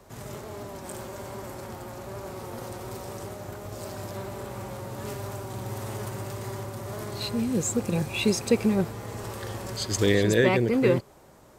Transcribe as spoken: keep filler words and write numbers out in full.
She is. Look at her. She's sticking her. She's laying an egg in the cream.